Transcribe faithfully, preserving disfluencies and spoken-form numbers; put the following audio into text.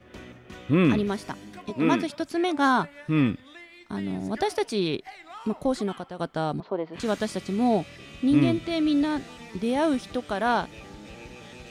ありました、うんえっと、まず一つ目が、うん、あの私たち、まあ、講師の方々もそうですし私たちも人間ってみんな出会う人から